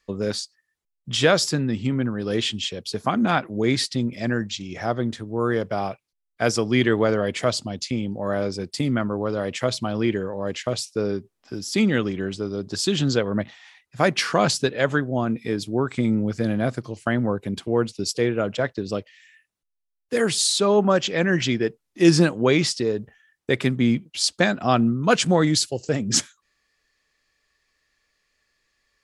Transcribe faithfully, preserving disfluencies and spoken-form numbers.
of this, just in the human relationships, if I'm not wasting energy having to worry about, as a leader, whether I trust my team, or as a team member, whether I trust my leader, or I trust the, the senior leaders, or the decisions that were made, if I trust that everyone is working within an ethical framework and towards the stated objectives, like there's so much energy that isn't wasted that can be spent on much more useful things.